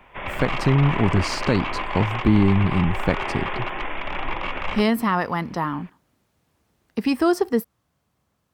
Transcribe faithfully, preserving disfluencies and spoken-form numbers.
Infecting or the state of being infected. Here's how it went down. If you thought of this